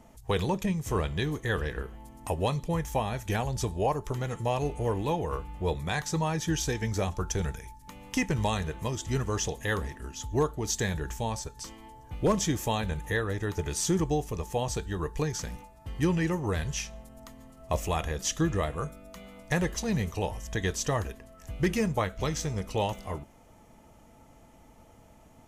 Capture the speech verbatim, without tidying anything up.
When looking for a new aerator, a one point five gallons of water per minute model or lower will maximize your savings opportunity. Keep in mind that most universal aerators work with standard faucets. Once you find an aerator that is suitable for the faucet you're replacing, you'll need a wrench, a flathead screwdriver, and a cleaning cloth to get started. Begin by placing the cloth around